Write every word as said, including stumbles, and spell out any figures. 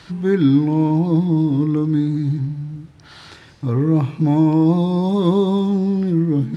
بالعالمين الرحمن الرحيم